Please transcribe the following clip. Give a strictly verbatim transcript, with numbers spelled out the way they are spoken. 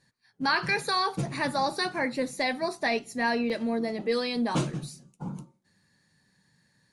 Microsoft has also purchased several stakes valued at more than a billion dollars.